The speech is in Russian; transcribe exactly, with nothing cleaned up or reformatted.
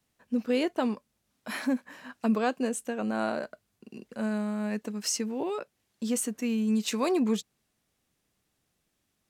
Но при этом обратная сторона, э, этого всего, если ты ничего не будешь